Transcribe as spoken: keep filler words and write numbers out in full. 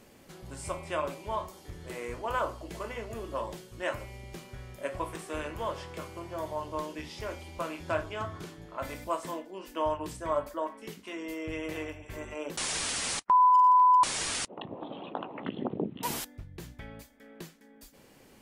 de sortir avec moi. Mais voilà, vous comprenez, oui ou non? Merde. Et professionnellement, je cartonnais en vendant des chiens qui parlent italien à des poissons rouges dans l'océan Atlantique et...